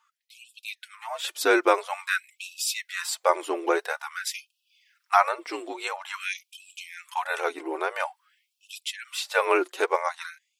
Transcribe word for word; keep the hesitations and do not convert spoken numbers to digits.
디비디 통영 십사일 방송된 씨비에스 방송과의 대담에서 나는 중국이 우리와 공정한 거래를 하길 원하며 이처럼 시장을 개방하길